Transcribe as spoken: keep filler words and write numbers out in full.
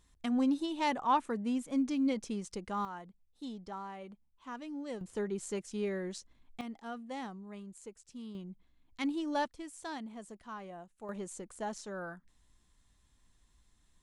And when he had offered these indignities to God, he died, having lived thirty-six years, and of them reigned sixteen. And he left his son Hezekiah for his successor.